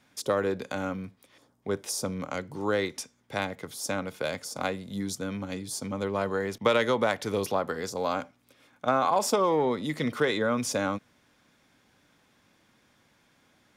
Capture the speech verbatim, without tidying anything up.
started um, with some a great pack of sound effects. I use them, I use some other libraries, but I go back to those libraries a lot. Uh, also, you can create your own sound.